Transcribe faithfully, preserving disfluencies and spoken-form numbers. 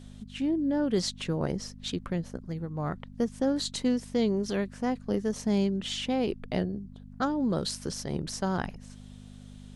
"Did you notice, Joyce," she presently remarked, "that those two things are exactly the same shape and almost the same size?"